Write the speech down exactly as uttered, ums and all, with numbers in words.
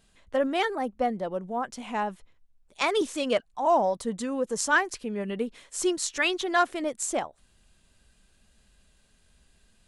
that a man like Benda would want to have anything at all to do with the science community seems strange enough in itself.